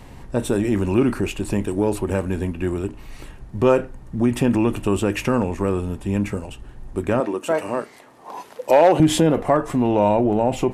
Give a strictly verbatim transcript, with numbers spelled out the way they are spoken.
That's uh, even ludicrous to think that wealth would have anything to do with it. But we tend to look at those externals rather than at the internals. But God looks right at the heart. All who sin apart from the law will also